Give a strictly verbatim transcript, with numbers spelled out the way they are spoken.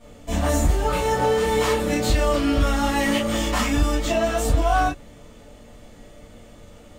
I still can't believe that you're mine. You just want